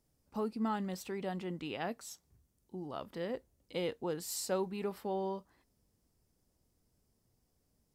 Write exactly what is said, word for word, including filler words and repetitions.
Pokemon Mystery Dungeon D X. Loved it. It was so beautiful.